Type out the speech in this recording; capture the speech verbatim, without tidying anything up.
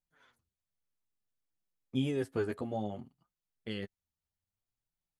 Y después de como, eh,